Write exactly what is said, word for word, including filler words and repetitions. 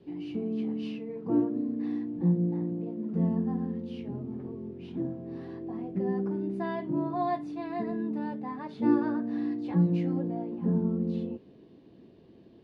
也许这时光慢慢变得抽象，白鸽困在摩天的大厦，长出了妖气。